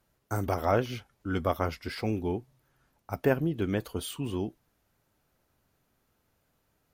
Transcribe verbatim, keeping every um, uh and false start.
Un barrage, le barrage de Shongo, a permis de mettre sous eau